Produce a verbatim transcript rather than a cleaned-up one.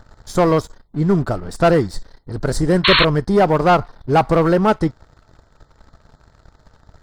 solos y nunca lo estaréis. El presidente prometía abordar la problemática